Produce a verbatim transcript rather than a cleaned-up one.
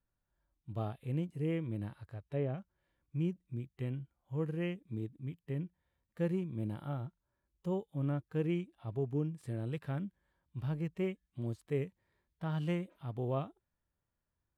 ᱵᱟ ᱮᱱᱮᱡ ᱨᱮ ᱢᱮᱱᱟᱜ ᱟᱠᱟᱫ ᱛᱟᱭᱟ ᱢᱤᱫ ᱢᱤᱫᱴᱮᱱ ᱦᱚᱲᱨᱮ ᱢᱤᱫ ᱢᱤᱫᱴᱮᱱ ᱠᱟᱹᱨᱤ ᱢᱮᱱᱟᱜᱼᱟ ᱛᱚ ᱚᱱᱟ ᱠᱟᱹᱨᱤ ᱟᱵᱚᱵᱚᱱ ᱥᱮᱬᱟ ᱞᱮᱠᱷᱟᱱ ᱵᱷᱟᱜᱮᱛᱮ ᱢᱚᱸᱡᱽᱛᱮ ᱛᱟᱦᱞᱮ ᱟᱵᱚᱣᱟᱜ